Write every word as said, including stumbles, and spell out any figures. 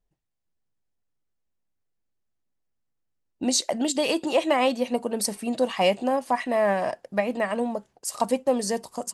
مش مش ضايقتني، احنا عادي، احنا كنا مسافرين طول حياتنا، فاحنا بعيدنا عنهم، ثقافتنا مش زي ثق-